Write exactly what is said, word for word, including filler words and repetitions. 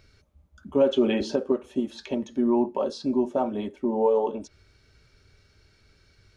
Gradually, separate fiefs came to be ruled by a single family through royal intercession.